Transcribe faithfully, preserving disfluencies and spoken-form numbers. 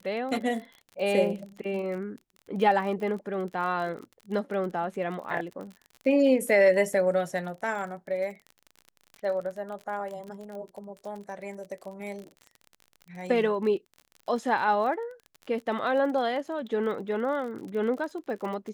feo. Sí. Este, ya la gente nos preguntaba, nos preguntaba si éramos algo. Sí, se, de seguro se notaba, no fregué. Seguro se notaba, ya imagino vos como tonta riéndote con él. Ay, Pero mi, o sea, ahora que estamos hablando de eso, yo no, yo no, yo nunca supe cómo te